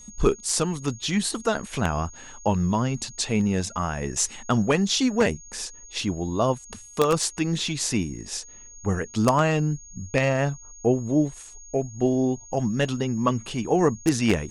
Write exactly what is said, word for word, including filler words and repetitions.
put some of the juice of that flower on my Titania's eyes, and when she wakes, she will love the first thing she sees, were it lion, bear, or wolf, or bull, or meddling monkey, or a busy ape.